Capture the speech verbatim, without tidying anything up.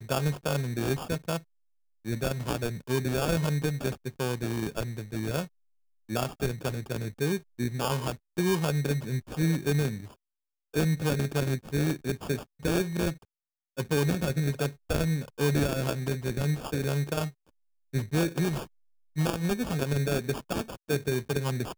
Afghanistan and the setup. You then had an O D I hundred just before the end of the year. Last year in twenty twenty-two, we've now had two hundred three innings. In twenty twenty-two, it's his favourite opponent. I think he's got ten O D I hundreds against Sri Lanka. He's, he's magnificent. I mean, the, the stats that they're putting on the